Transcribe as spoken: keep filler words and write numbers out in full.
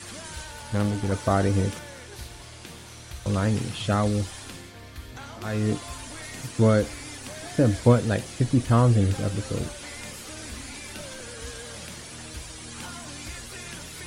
Now I'm gonna get up out of here. Hold on, I need a shower. I but I said but like fifty times in this episode.